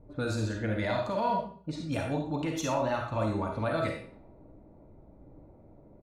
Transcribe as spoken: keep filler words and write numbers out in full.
suppose, is there going to be alcohol? He said, yeah, we'll, we'll get you all the alcohol you want. I'm like, okay.